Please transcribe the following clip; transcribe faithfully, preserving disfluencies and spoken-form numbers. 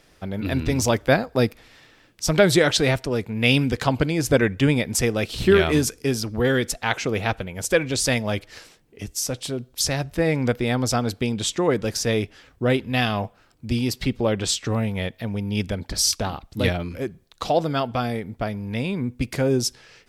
and, mm-hmm. and things like that. Like sometimes you actually have to like name the companies that are doing it and say like, here yeah. is, is where it's actually happening. Instead of just saying like, it's such a sad thing that the Amazon is being destroyed. Like say right now, these people are destroying it and we need them to stop. Like yeah. it, call them out by, by name, because